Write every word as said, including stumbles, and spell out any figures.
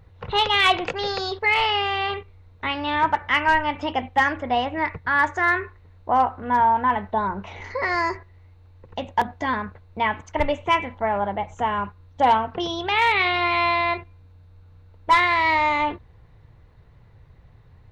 Hey guys, it's me, Fern. I know, but I'm going to take a dump today. Isn't it awesome? Well, no, not a dunk. It's a dump. Now, it's going to be censored for a little bit, so don't be mad. Bye.